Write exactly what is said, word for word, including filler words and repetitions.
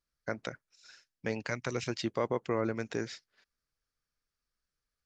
Me encanta. Me encanta la salchipapa, probablemente es